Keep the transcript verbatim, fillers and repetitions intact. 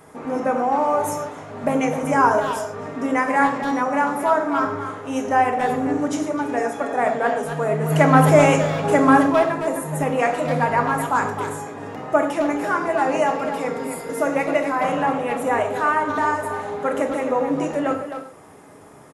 nos vemos beneficiados de una gran, de una gran forma, y la verdad muchísimas gracias por traerlo a los pueblos. ¿Qué más, que, qué más bueno que sería que llegara a más partes? ¿Por qué me cambia la vida? Porque pues, soy egresada de la Universidad de Caldas, porque tengo un título